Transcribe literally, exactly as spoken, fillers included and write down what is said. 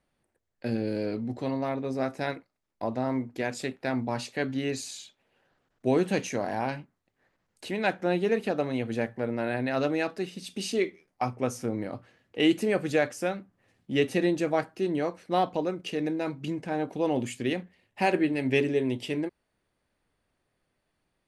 Ee, bu konularda zaten adam gerçekten başka bir boyut açıyor ya. Kimin aklına gelir ki adamın yapacaklarından? Yani adamın yaptığı hiçbir şey akla sığmıyor. Eğitim yapacaksın. Yeterince vaktin yok. Ne yapalım? Kendimden bin tane klon oluşturayım. Her birinin verilerini kendim